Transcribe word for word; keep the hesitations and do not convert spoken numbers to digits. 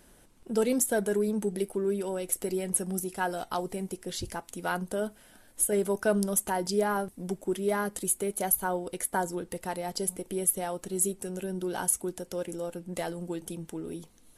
Dorim să dăruim publicului o experiență muzicală autentică și captivantă, să evocăm nostalgia, bucuria, tristețea sau extazul pe care aceste piese au trezit în rândul ascultătorilor de-a lungul timpului.